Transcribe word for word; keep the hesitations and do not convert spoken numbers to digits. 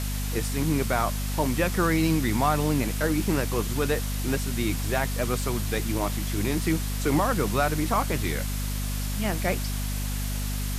is thinking about home decorating, remodeling, and everything that goes with it, and this is the exact episode that you want to tune into. So Margot, glad to be talking to you. Yeah, great.